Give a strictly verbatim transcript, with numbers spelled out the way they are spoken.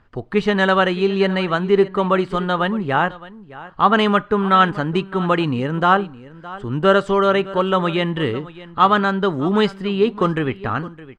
பொக்கிஷ நிலவரையில் என்னை வந்திருக்கும்படி சொன்னவன் யார்? அவனை மட்டும் நான் சந்திக்கும்படி நேர்ந்தால் சுந்தர சோழரை கொல்ல முயன்று அவன் அந்த ஊமை ஸ்திரீயை கொன்றுவிட்டான்.